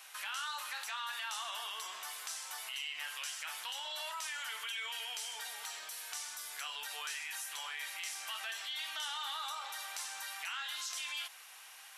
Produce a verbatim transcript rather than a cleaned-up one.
Галка Галя, имя только которую люблю. Голубой весной из-под одина